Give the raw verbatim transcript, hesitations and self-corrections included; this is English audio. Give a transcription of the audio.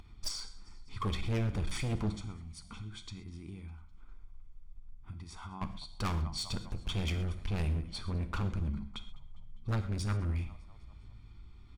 He could hear their feeble tones close to his ear, and his heart danced at the pleasure of playing to an accompaniment, like Miss Amory.